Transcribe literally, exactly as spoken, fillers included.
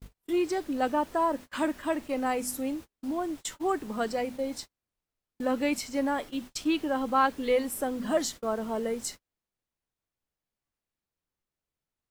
फ्रिजक लगातार खड़खड़ केनाइ सुनि मोन छोट भऽ जाइत अछि। लगैछ जेना ई ठीक रहबाक लेल संघर्ष कऽ रहल अछि।